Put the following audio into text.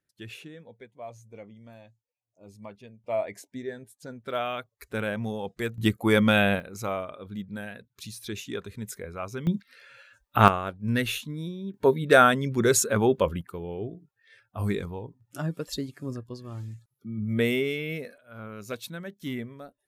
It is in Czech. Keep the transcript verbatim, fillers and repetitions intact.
těším. Opět vás zdravíme z Magenta Experience Centra, kterému opět děkujeme za vlídné přístřeší a technické zázemí. A dnešní povídání bude s Evou Pavlíkovou. Ahoj, Evo. Ahoj, Petře, díky moc za pozvání. My uh, začneme tím,